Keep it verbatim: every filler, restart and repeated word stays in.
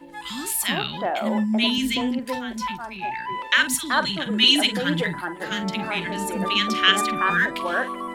Also, also an amazing, amazing content, content creator. creator. Absolutely, Absolutely amazing, amazing content, content creator. Does some fantastic, fantastic work. work.